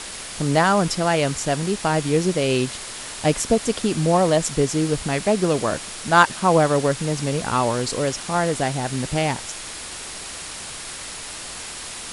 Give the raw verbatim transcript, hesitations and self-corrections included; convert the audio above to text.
From now until I am seventy-five years of age, I expect to keep more or less busy with my regular work, not, however, working as many hours or as hard as I have in the past.